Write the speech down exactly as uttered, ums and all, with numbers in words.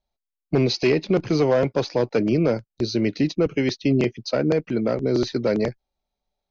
Мы настоятельно призываем посла Танина незамедлительно провести неофициальное пленарное заседание.